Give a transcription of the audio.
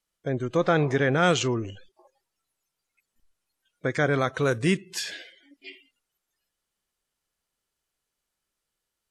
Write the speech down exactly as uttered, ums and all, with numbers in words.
pentru tot angrenajul pe care l-a clădit